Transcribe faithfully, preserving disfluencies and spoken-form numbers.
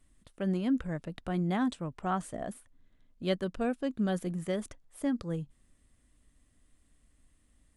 from the imperfect by natural process, yet the perfect must exist simply.